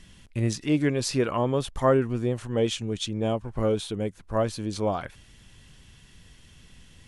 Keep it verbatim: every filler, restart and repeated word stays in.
In his eagerness, he had almost parted with the information which he now proposed to make the price of his life.